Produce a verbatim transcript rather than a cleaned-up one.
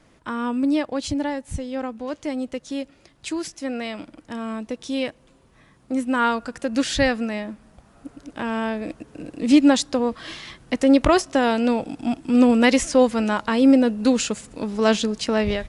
Мне очень нравятся ее работы, они такие чувственные, такие, не знаю, как-то душевные. Видно, что это не просто ну, ну, нарисовано, а именно душу вложил человек.